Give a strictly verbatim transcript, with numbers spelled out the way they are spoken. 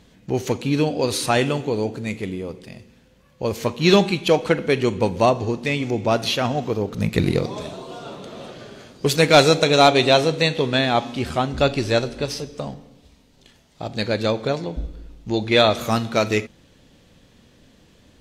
वो फ़कीरों और साइलों को रोकने के लिए होते हैं, और फ़कीरों की चौखट पे जो बवाब होते हैं वो बादशाहों को रोकने के लिए होते हैं। उसने कहा हज़रत अगर आप इजाज़त दें तो मैं आपकी खानका की ज़ियारत कर सकता हूँ। आपने कहा जाओ कर लो। वो गया खानका देख